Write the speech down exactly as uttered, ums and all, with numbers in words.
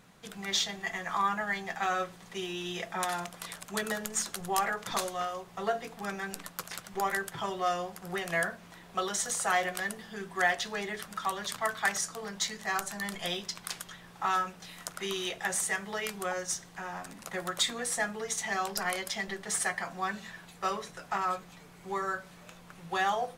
recognition and honoring of the uh, women's water polo, Olympic women water polo winner, Melissa Seidemann, who graduated from College Park High School in two thousand eight. Um, the assembly was, um, there were two assemblies held. I attended the second one. Both uh, were well